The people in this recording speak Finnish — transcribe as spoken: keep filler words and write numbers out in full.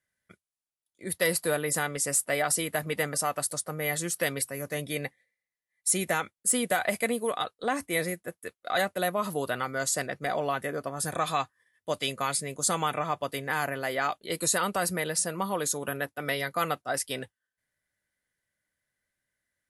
yhteistyön lisäämisestä ja siitä, miten me saataisiin tuosta meidän systeemistä jotenkin siitä, siitä ehkä niin kuin lähtien siitä, että ajattelee vahvuutena myös sen, että me ollaan tietyllä tavalla sen rahapotin kanssa niin kuin saman rahapotin äärellä ja eikö se antaisi meille sen mahdollisuuden, että meidän kannattaisikin